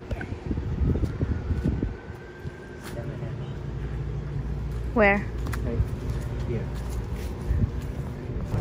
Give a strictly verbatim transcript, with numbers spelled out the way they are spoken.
Where? Right here.